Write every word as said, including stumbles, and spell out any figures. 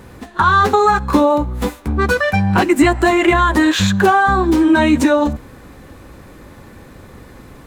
облаков, а где-то рядышком найдет